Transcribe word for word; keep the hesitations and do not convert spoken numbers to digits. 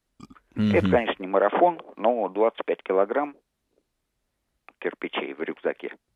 Mm-hmm. Это, конечно, не марафон, но двадцать пять килограмм кирпичей в рюкзаке.